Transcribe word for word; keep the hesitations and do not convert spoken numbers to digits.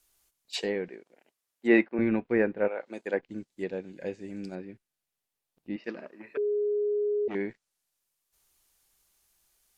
Chévere, weón. Y ahí como uno podía entrar a meter a quien quiera en- a ese gimnasio. Yo hice la, yo hice la-